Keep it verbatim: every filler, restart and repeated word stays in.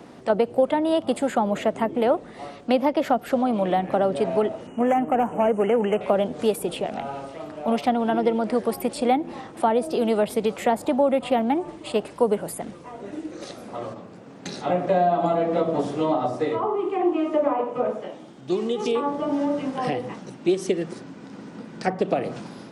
তবে কোটা নিয়ে কিছু সমস্যা থাকলেও মেধাকে সবসময় মূল্যায়ন করা উচিত বলে মূল্যায়ন করা হয় বলে উল্লেখ করেন পিএসসি চেয়ারম্যান। অনুষ্ঠানে অন্যান্যদের মধ্যে উপস্থিত ছিলেন ফার ইস্ট ইউনিভার্সিটি ট্রাস্টি বোর্ডের চেয়ারম্যান শেখ কবির হোসেন। আরেকটা আমার একটা প্রশ্ন আছে, দুর্নীতি হ্যাঁ পিএসসি থাকতে পারে,